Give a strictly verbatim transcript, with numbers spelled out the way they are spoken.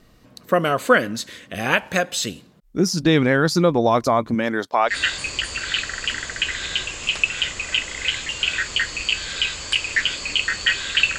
From our friends at Pepsi. This is David Harrison of the Locked On Commanders podcast.